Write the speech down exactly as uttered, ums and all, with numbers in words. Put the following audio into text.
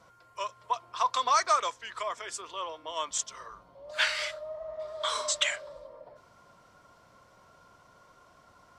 Uh, but how come I got a Scarface's little monster? Monster.